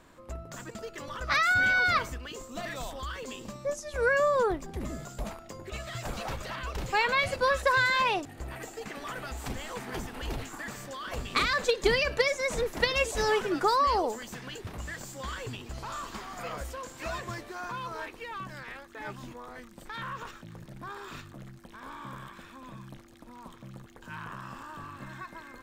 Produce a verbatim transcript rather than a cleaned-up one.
I've been thinking a lot about ah! snails recently. They're slimy. This is rude. Can you guys keep it down? Where am I supposed to hide? I've been thinking a lot about snails recently. They're slimy. Algae, do your business and finish so we can go. Recently, they're slimy. Oh, so good. Oh my god. Oh my god. Thank you. Ah, ah, ah, ah, ah.